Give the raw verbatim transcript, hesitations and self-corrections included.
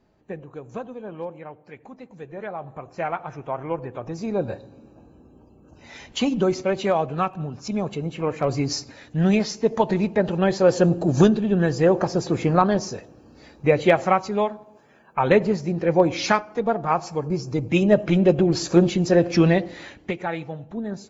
pentru că văduvele lor erau trecute cu vederea la împărțeala ajutoarelor de toate zilele. Cei doisprezece au adunat mulțimea ucenicilor și au zis: nu este potrivit pentru noi să lăsăm cuvântul lui Dumnezeu ca să slujim la mese. De aceea, fraților, alegeți dintre voi șapte bărbați vorbiți de bine, plini de Duhul Sfânt și înțelepciune, pe care îi vom pune în